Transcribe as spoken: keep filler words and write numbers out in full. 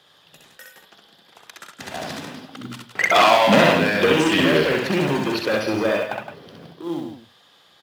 Oh, man. That's where T-Move dispenses at. Ooh.